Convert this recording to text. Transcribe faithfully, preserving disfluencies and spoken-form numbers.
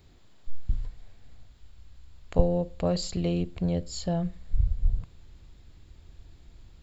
попа слипнется